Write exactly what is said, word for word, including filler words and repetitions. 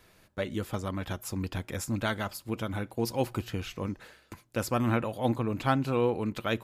bei ihr versammelt hat zum Mittagessen. Und da gab's, wurde dann halt groß aufgetischt. Und das waren dann halt auch Onkel und Tante und drei